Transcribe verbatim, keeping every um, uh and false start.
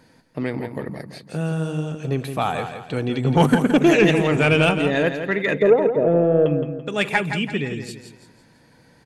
How many more quarterbacks? Uh, I named five. Do I need to go more? Is that enough? Yeah, that's pretty good. Um, but like how deep it is.